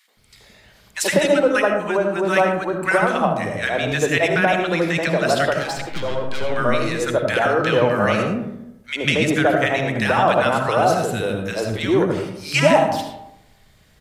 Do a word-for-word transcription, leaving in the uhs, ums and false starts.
Same thing with, like, with, with, like, with Groundhog Day. I mean, does anybody really think unless sarcastic Bill Murray is a better Bill Murray? I mean, maybe it's better for Andy McDowell, but not for us as the, as the viewer. Yet,